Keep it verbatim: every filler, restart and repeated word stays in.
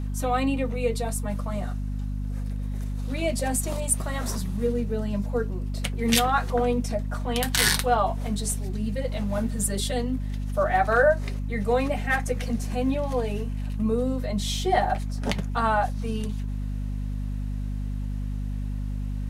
So I need to readjust my clamp. Readjusting these clamps is really, really important. You're not going to clamp your quilt and just leave it in one position forever. You're going to have to continually move and shift uh, the